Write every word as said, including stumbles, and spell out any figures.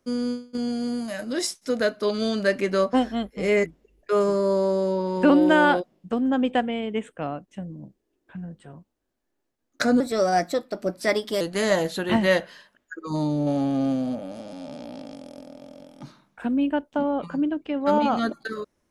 うーん、あの人だと思うんだけど、うんうんうんうえーっん。どんな、と、どんな見た目ですかじゃあの、彼女。彼女はちょっとぽっちゃり系で、それはい。で、あのー髪型は、髪の毛は、髪型